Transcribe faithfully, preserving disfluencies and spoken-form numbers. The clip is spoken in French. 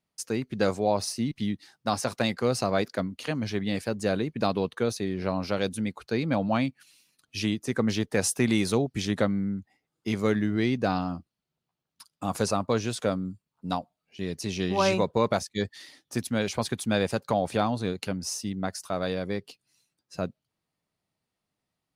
puis de voir si, puis dans certains cas, ça va être comme crème, j'ai bien fait d'y aller, puis dans d'autres cas, c'est genre j'aurais dû m'écouter, mais au moins, j'ai, tu sais, comme j'ai testé les autres, puis j'ai comme évolué dans en faisant pas juste comme non. J'ai, tu sais, j'ai, oui. J'y vais pas parce que tu sais, tu me, je pense que tu m'avais fait confiance, comme si Max travaillait avec. Ça,